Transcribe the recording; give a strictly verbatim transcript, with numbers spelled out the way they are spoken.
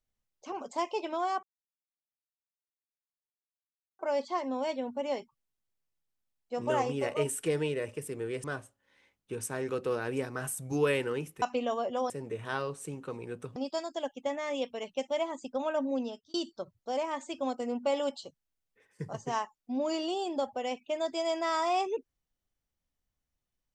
Chamo, ¿sabes qué? Yo me voy a aprovechar y me voy a llevar un periódico. Yo por No, ahí mira, tengo, es que mira, es que si me vies más, yo salgo todavía más bueno, ¿viste? papi, lo, lo En dejado cinco minutos. bonito no te lo quita nadie, pero es que tú eres así como los muñequitos, tú eres así como tener un peluche. O sea, muy lindo, pero es que no tiene nada de